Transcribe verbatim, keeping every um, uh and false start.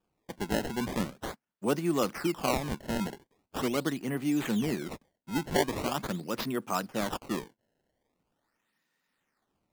Progressive Insurance. Whether you love true crime or comedy, celebrity interviews or news, you call the shots on what's in your podcast queue.